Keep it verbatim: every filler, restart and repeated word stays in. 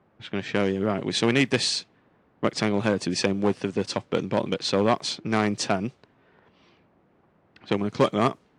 I'm just going to show you. Right, so we need this rectangle here to be the same width of the top bit and the bottom bit. So that's nine ten. So I'm going to click that.